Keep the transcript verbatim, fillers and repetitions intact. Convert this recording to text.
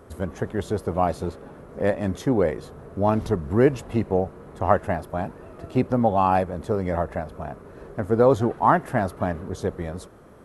ventricular assist devices in two ways. One, to bridge people to heart transplant, to keep them alive until they get heart transplant. And for those who aren't transplant recipients,